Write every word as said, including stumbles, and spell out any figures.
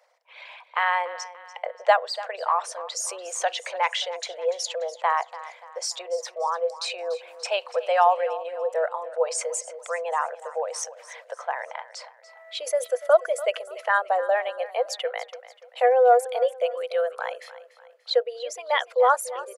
And that was pretty awesome to see such a connection to the instrument that the students wanted to take what they already knew with their own voices and bring it out of the voice of the clarinet. She says the focus that can be found by learning an instrument parallels anything we do in life. She'll be using that philosophy to